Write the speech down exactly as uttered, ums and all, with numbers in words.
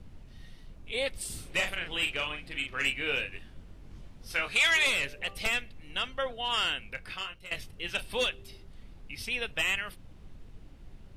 It's definitely going to be pretty good. So here it is, attempt number one. The contest is afoot. You see the banner?